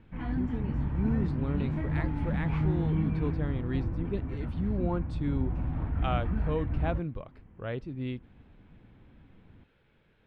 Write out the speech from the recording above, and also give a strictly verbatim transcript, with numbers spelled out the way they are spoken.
Use learning for act, for actual utilitarian reasons. You get if you want to uh, code Kevin Book, right? The